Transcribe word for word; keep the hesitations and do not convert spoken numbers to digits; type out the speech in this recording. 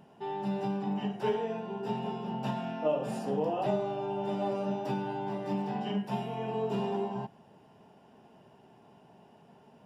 vivendo a soar divino.